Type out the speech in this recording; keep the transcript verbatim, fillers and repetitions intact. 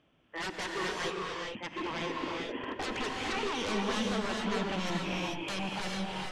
Definitely, definitely. Okay, Kylie is one of our